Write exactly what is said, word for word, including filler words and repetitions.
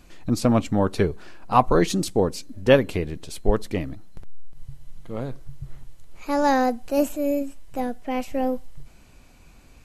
and so much more too. Operation Sports, dedicated to sports gaming. Go ahead. Hello, this is the press row